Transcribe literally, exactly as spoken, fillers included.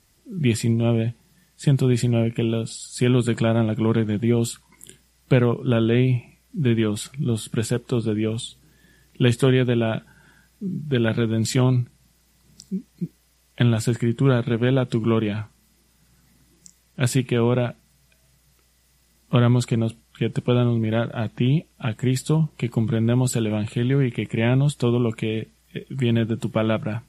diecinueve, ciento diecinueve, que los cielos declaran la gloria de Dios, pero la ley de Dios, los preceptos de Dios, la historia de la, de la redención en las Escrituras revela tu gloria. Así que ahora oramos que nos que te podamos mirar a ti, a Cristo, que comprendemos el Evangelio y que creamos todo lo que viene de tu palabra.